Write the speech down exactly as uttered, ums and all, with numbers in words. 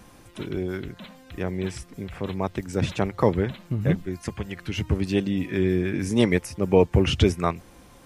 jam jest informatyk zaściankowy, mhm. jakby co po niektórzy powiedzieli z Niemiec, no bo polszczyznan.